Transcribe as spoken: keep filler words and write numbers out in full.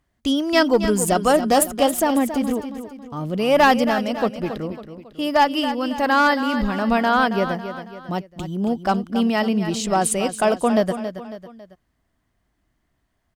ಟೀಮ್ನ್ಯಾಗ್ ಒಬ್ರು ಜಬರ್ದಸ್ತ್ ಕೆಲ್ಸಾ ಮಾಡ್ತಿದ್ರು, ಅವ್ರೇ ರಾಜೀನಾಮೆ ಕೊಟ್ಬಿಟ್ರು. ಹೀಗಾಗಿ ಒಂಥರಾ ಅಲ್ಲಿ ಭಣಭಣ ಆಗ್ಯದ ಮತ್ ಟೀಮೂ ಕಂಪ್ನಿ ಮ್ಯಾಲಿನ್ ವಿಶ್ವಾಸೇ ಕಳ್ಕೊಂಡದ.